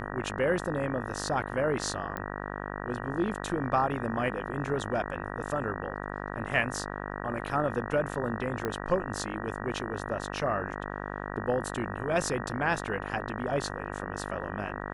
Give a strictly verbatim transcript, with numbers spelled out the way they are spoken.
which bears the name of the Sakvari song, was believed to embody the might of Indra's weapon, the thunderbolt, and hence, on account of the dreadful and dangerous potency with which it was thus charged, the bold student who essayed to master it had to be isolated from his fellow men.